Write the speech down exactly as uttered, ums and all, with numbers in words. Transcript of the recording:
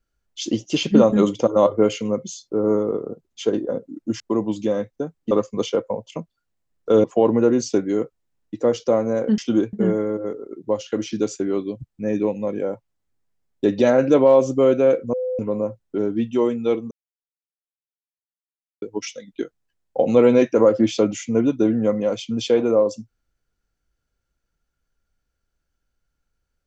İşte iki kişi planlıyoruz bir tane arkadaşımla biz. Ee, şey yani üç grubuz genellikle. Bir tarafında şey yapan oturan. Ee, Formula bir seviyor. Birkaç tane üçlü bir e, başka bir şey de seviyordu. Neydi onlar ya? Ya genelde bazı böyle bana e, video oyunlarında hoşuna gidiyor. Onlar özellikle belki işler düşünülebilir de bilmiyorum ya. Şimdi şey de lazım.